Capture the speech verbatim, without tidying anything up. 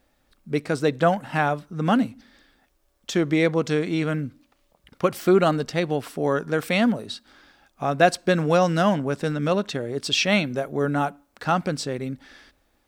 because they don't have the money to be able to even put food on the table for their families. Uh, that's been well known within the military. It's a shame that we're not compensating